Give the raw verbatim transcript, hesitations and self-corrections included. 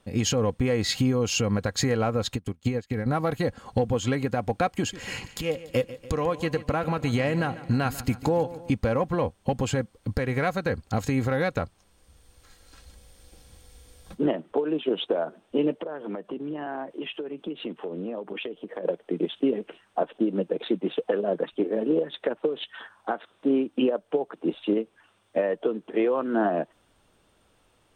ισορροπία ισχύως μεταξύ Ελλάδας και Τουρκίας, κύριε Ναύαρχε, όπως λέγεται από κάποιους, και ε, πρόκειται πράγματι για ένα ναυτικό υπερόπλο, όπως ε, περιγράφεται αυτή η φρεγάτα? Ναι, πολύ σωστά. Είναι πράγματι μια ιστορική συμφωνία, όπως έχει χαρακτηριστεί αυτή μεταξύ της Ελλάδας και Γαλλίας, καθώς αυτή η απόκτηση ε, των τριών ε,